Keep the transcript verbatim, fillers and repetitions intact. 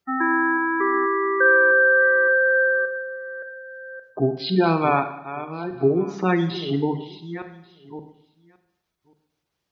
こちらは防災しもし。